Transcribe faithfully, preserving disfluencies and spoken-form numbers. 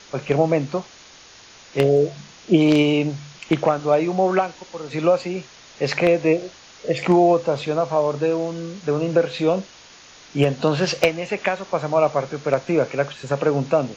cualquier momento. Eh, y, y cuando hay humo blanco, por decirlo así, es que, de, es que hubo votación a favor de, un, de una inversión, y entonces en ese caso pasamos a la parte operativa, que es la que usted está preguntando.